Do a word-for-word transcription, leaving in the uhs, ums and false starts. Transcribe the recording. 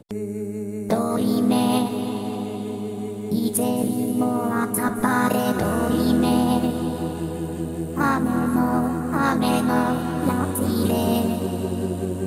遠い目以前もあったパレ遠い目雨の雨のラティレ